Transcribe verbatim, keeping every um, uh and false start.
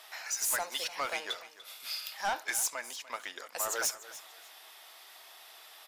Es ist mal nicht Maria. Huh? Es ist mal nicht Maria. Normalerweise.